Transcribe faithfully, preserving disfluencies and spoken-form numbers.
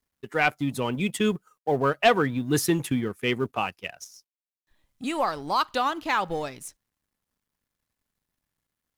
The Draft Dudes on YouTube or wherever you listen to your favorite podcasts. You are Locked On Cowboys,